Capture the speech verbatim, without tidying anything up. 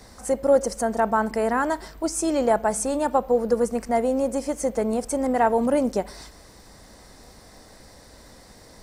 Санкции против Центробанка Ирана усилили опасения по поводу возникновения дефицита нефти на мировом рынке.